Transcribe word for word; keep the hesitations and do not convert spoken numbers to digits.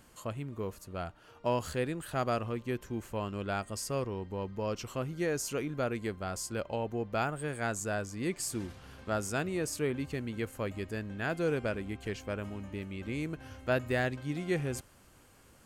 خواهیم گفت و آخرین خبرهای طوفان الاقصی رو با باجخواهی اسرائیل برای وصل آب و برق غزه از یک سو و زنی اسرائیلی که میگه فایده نداره برای کشورمون بمیریم و درگیری حزب